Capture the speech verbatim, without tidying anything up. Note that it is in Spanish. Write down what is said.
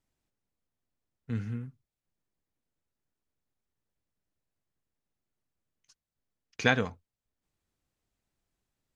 Ujú. Claro.